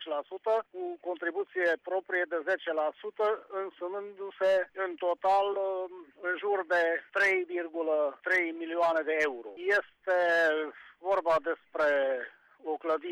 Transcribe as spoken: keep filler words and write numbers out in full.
la sută, cu contribuție proprie de zece la sută, însumându-se în total în jur de trei virgulă trei milioane de euro. Este vorba despre o clădire